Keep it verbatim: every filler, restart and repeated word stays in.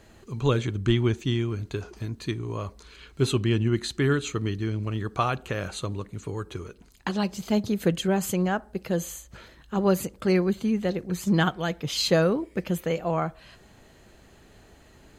A pleasure to be with you, and to, and to uh, this will be a new experience for me doing one of your podcasts, so I'm looking forward to it. I'd like to thank you for dressing up, because I wasn't clear with you that it was not like a show, because they are